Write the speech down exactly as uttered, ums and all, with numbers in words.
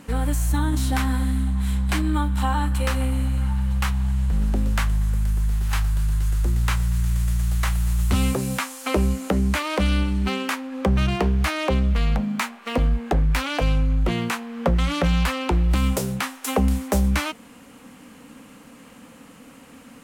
You're the sunshine in my pocket.